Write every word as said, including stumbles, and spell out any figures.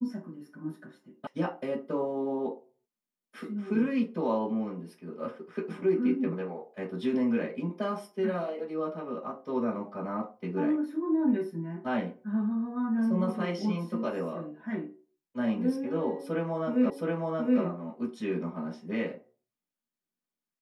作ですか、もしかして。いや、えっと、ふ、違うな。古いとは思うんですけど、あふ、ふ古いって言っても古い。でも、えっと、じゅうねんぐらい。インターステラーよりは多分後なのかなってぐらい。ああ、そうなんですね。はい。ああ、なるそんなほど。お、最新とかでは先生。はい。ないんへですけど、それもなんか、え、それもなんか、あえ、の、宇宙の話で、